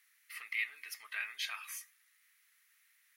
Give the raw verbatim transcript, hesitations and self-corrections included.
von denen des modernen Schachs.